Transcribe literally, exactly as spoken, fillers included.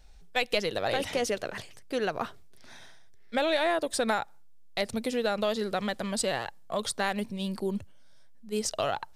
Kaikkea siltä väliltä. Kaikkea siltä väliltä, kyllä vaan. Meillä oli ajatuksena, että me kysytään toisiltamme tämmöisiä, onko tää nyt niin kuin this or